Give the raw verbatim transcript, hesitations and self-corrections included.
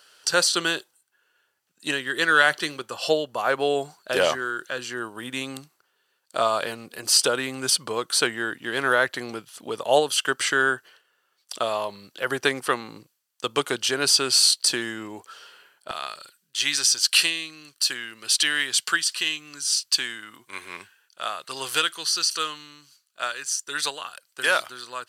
Testament, you know, you're interacting with the whole Bible as yeah. you're as you're reading uh, and and studying this book. So you're you're interacting with, with all of Scripture, um, everything from the book of Genesis to uh, Jesus is King, to mysterious priest kings, to mm-hmm. uh, the Levitical system. Uh, it's there's a lot. There's, yeah, there's a lot